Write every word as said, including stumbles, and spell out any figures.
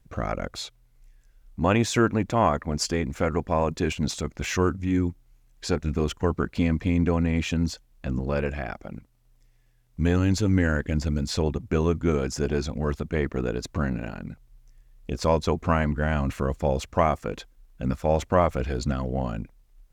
products. Money certainly talked when state and federal politicians took the short view, accepted those corporate campaign donations, and let it happen. Millions of Americans have been sold a bill of goods that isn't worth the paper that it's printed on. It's also prime ground for a false prophet, and the false prophet has now won.